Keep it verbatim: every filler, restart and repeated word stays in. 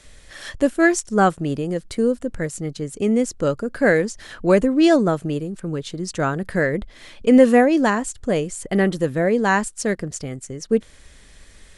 The first love meeting of two of the personages in this book occurs where the real love meeting from which it is drawn occurred, in the very last place and under the very last circumstances which